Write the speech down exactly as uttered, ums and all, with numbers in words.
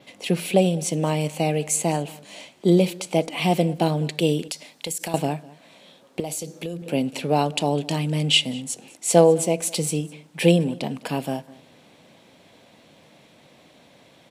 through flames in my etheric self, lift that heaven-bound gate, discover blessed blueprint throughout all dimensions, soul's ecstasy, dream would uncover.